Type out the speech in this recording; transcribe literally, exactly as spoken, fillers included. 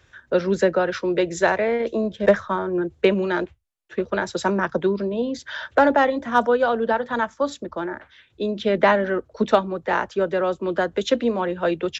روزگارشون بگذره، اینکه بخوان بمونن توی خونه اساسا مقدور نیست. بنابراین هوای آلوده رو تنفس میکنن. اینکه در کوتاه مدت یا دراز مدت به چه بیماری هایی دچار